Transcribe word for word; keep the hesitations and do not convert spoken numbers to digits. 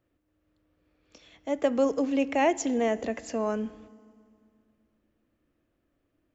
Это был увлекательный аттракцион.